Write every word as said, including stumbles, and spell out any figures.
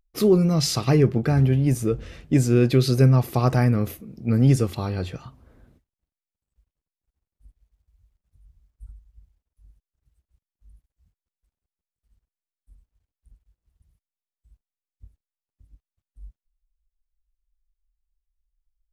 坐在那啥也不干，就一直一直就是在那发呆，能能一直发下去啊？